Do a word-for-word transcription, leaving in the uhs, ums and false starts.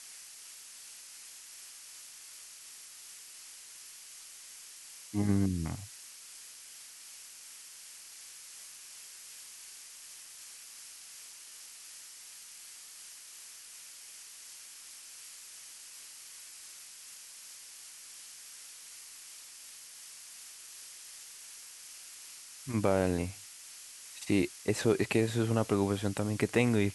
Mm, vale. Sí, eso es que eso es una preocupación también que tengo y